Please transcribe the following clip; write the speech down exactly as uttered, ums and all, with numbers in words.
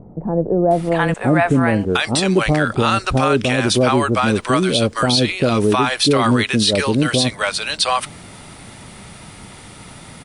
kind of irreverent. Kind of irreverent. I'm Tim Wenger. On the podcast, powered by the Brothers of Mercy, a five-star rated skilled nursing residence offering